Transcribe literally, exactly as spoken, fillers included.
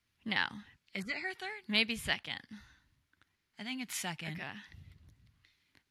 No. Is it her third? Maybe second. I think it's second. Okay.